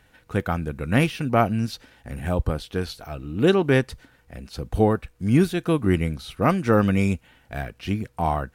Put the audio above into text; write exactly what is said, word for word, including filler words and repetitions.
Click on the donation buttons and help us just a little bit and support Musical Greetings from Germany at g r